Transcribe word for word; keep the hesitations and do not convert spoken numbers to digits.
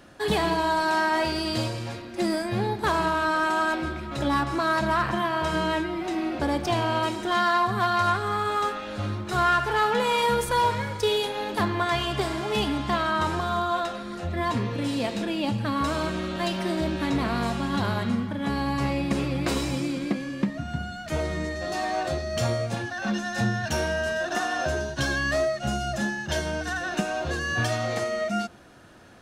ใหญ่ถึงผ่านกลับมาระรานประจานกล่าวหาหากเราเลวสมจริงทำไมถึงวิ่งตามมาร่ำเรียกเรียกหาให้คืนพนาบ้านไพร